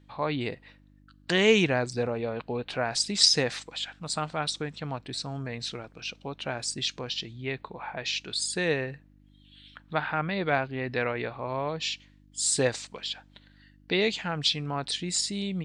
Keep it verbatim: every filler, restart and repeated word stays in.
های غیر از ذرایع قطر اصلیش صفر باشن. مثلا فرض کنید که ماتریسمون به این صورت باشه، قطر اصلیش باشه یک و هشت و سه و همه بقیه درایه هاش صفر باشن. به یک همچین ماتریسی